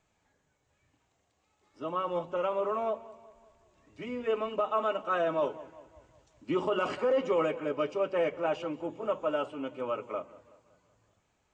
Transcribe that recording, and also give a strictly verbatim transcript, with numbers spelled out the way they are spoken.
زما محترم ورونو دوی وې موږ به امن قایمو دوی خو لښکرې جوړې کړې بچو ته یې کلاشنکوفونه په لاسونو کې ورکړه